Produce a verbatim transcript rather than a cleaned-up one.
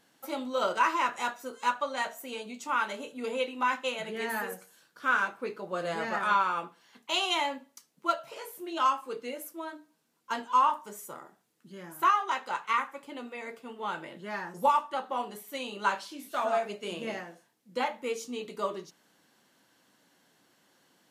him, look, I have epilepsy and you're trying to hit, you're hitting my head against yes. this concrete or whatever. Yeah. Um, and what pissed me off with this one, an officer. Yeah. Sound like an African-American woman. Yes. Walked up on the scene like she saw so, everything. Yes. That bitch need to go to jail.